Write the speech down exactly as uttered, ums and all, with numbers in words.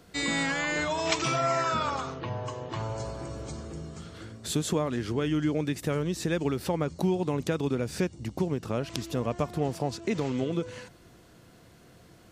Ce soir, les Joyeux Lurons d'Extérieur Nuit célèbrent le format court dans le cadre de la fête du court-métrage qui se tiendra partout en France et dans le monde.